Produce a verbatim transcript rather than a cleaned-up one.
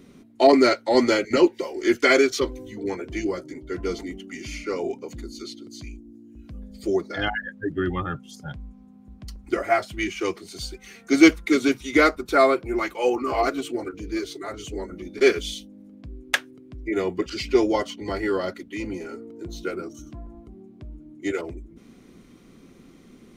on that on that note, though, if that is something you want to do, I think there does need to be a show of consistency for that. Yeah, I agree one hundred percent. There has to be a show of consistency, because if because if you got the talent and you're like, oh no, I just want to do this and I just want to do this, you know, but you're still watching My Hero Academia instead of, you know,